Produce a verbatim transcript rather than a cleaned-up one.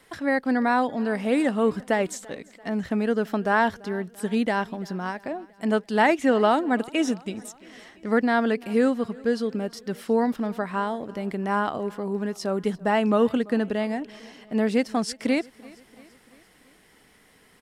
werken we normaal onder hele hoge tijdsdruk. Een gemiddelde vandaag duurt drie dagen om te maken. En dat lijkt heel lang, maar dat is het niet. Er wordt namelijk heel veel gepuzzeld met de vorm van een verhaal. We denken na over hoe we het zo dichtbij mogelijk kunnen brengen. En er zit van script